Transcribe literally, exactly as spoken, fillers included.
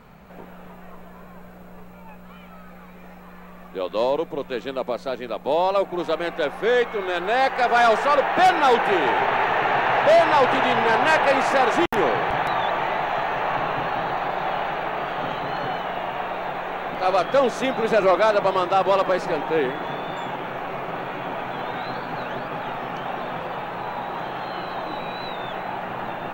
Deodoro protegendo a passagem da bola, o cruzamento é feito, o Neneca vai ao solo, pênalti! Pênalti de Neneca e Serginho. Estava tão simples a jogada para mandar a bola para escanteio.